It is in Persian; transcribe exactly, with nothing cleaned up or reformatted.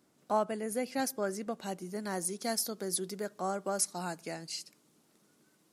قابل ذکر است بازی با پدیده نزدیک است و به زودی به غار باز خواهد گشت.